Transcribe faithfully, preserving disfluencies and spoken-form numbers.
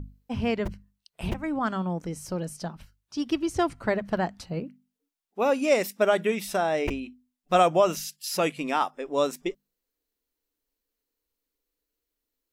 ahead of everyone on all this sort of stuff. Do you give yourself credit for that too? Well, yes, but I do say, but I was soaking up. It was bit